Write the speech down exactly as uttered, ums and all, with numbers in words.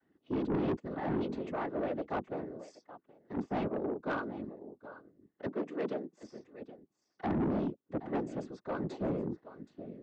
He had made the lonely to drive away the goblins, and they were all gone. A good riddance. Only the princess was gone too.